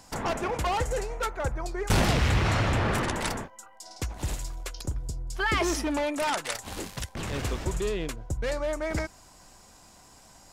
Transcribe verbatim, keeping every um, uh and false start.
Ah, tem um base ainda, cara. Tem um bem mais. Flash! Esse mangada. Eu tô com o B ainda. Vem, vem, vem, vem.